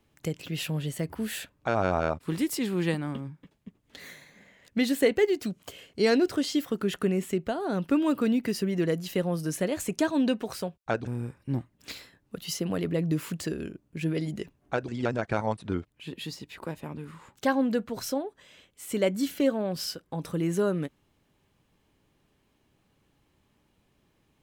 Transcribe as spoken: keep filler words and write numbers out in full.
Peut-être lui changer sa couche. Ah là là. Vous le dites si je vous gêne. Hein. Mais je ne savais pas du tout. Et un autre chiffre que je ne connaissais pas, un peu moins connu que celui de la différence de salaire, c'est quarante-deux pour cent. Ah euh, non. Bon, tu sais, moi, les blagues de foot, euh, je valide. Adriana, quarante-deux. Je ne sais plus quoi faire de vous. quarante-deux pour cent, c'est la différence entre les hommes